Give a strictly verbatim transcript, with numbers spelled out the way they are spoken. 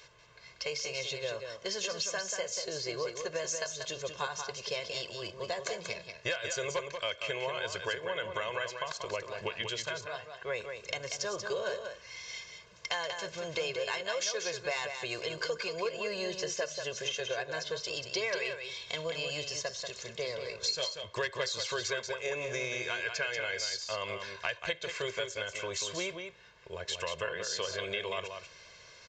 Tasting as you go. This is from Sunset Susie. What's the best substitute for pasta if you can't eat wheat? Well, that's in here. Yeah, it's in the book. Uh, quinoa is a great one, and brown rice pasta, like what you just had. Great, and it's still good. Uh, from David, I know sugar's bad for you. In cooking, what do you use to substitute for sugar? I'm not supposed to eat dairy, and what do you use to substitute for dairy? So, great questions. For example, in the uh, Italian ice, um, I picked a fruit that's naturally sweet, like strawberries, so I didn't need a lot of